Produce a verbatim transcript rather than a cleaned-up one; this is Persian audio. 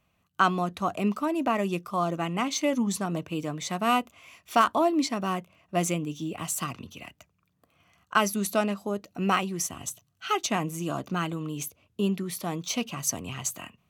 اما تا امکانی برای کار و نشر روزنامه پیدا می شود، فعال می شود و زندگی از سر می گیرد. از دوستان خود مایوس است، هرچند زیاد معلوم نیست این دوستان چه کسانی هستند.